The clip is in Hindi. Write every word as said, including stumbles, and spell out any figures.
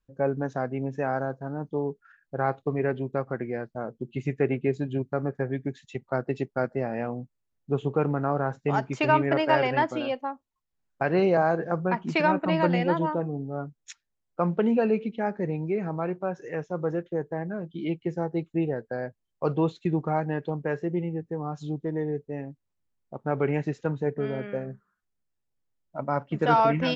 कल मैं शादी में से आ रहा था ना, तो रात को मेरा जूता फट गया था, तो किसी तरीके से जूता मैं फेविक्विक से चिपकाते चिपकाते आया हूँ। तो शुक्र मनाओ रास्ते तो में अच्छी किसी ने मेरा कंपनी का पैर नहीं लेना पड़ा। चाहिए था। अरे यार, अब मैं अच्छी इतना कंपनी का कंपनी का लेना था। जूता लूंगा? कंपनी का लेके क्या करेंगे? हमारे पास ऐसा बजट रहता है ना कि एक के साथ एक फ्री रहता है। और दोस्त की दुकान है तो हम पैसे भी नहीं देते, वहां से जूते ले लेते हैं। अपना बढ़िया सिस्टम सेट हो जाता है। हम्म। अब आपकी तरह जाओ थोड़ी ना।